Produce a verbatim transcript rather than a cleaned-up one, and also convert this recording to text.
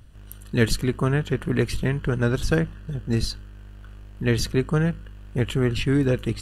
Let's click on it. It will extend to another side like this. Let's click on it. It will show you that